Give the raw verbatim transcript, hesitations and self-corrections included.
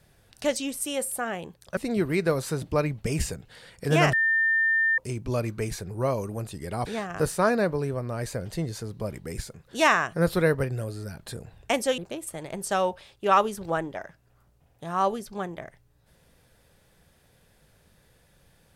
Because you see a sign. I think you read, though, it says Bloody Basin. And then yeah. a Bloody Basin road once you get off. Yeah. The sign, I believe, on the I seventeen just says Bloody Basin. Yeah. And that's what everybody knows is that, too. And so, Basin. And so, you always wonder. You always wonder.